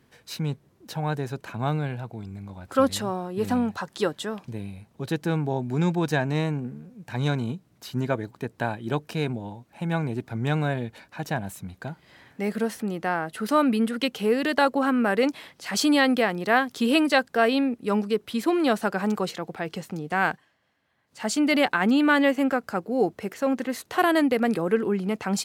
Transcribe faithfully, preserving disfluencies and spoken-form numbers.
심히 청와대에서 당황을 하고 있는 것 같아요. 그렇죠. 예상 네. 밖이었죠. 네. 어쨌든 뭐 문 후보자는 당연히 진위가 왜곡됐다 이렇게 뭐 해명 내지 변명을 하지 않았습니까? 네, 그렇습니다. 조선민족에 게으르다고 한 말은 자신이 한 게 아니라 기행작가인 영국의 비솜 여사가 한 것이라고 밝혔습니다. 자신들의 안위만을 생각하고 백성들을 수탈하는 데만 열을 올리는 당시